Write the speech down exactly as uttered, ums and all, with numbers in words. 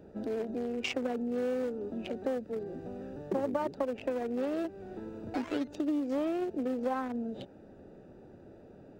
des, des chevaliers du château pour, pour battre les chevaliers. On peut utiliser les armes